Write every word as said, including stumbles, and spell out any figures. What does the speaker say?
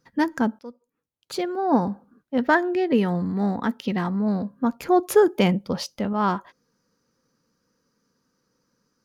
なんかどっちも、エヴァンゲリオンもアキラも、ま、共通点としては